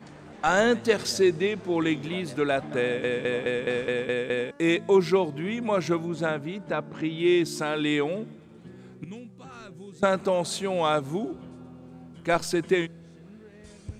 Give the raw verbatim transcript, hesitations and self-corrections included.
a intercédé pour l'Église de la terre. Et aujourd'hui, moi, je vous invite à prier Saint Léon, non pas à vos intentions à vous, car c'était une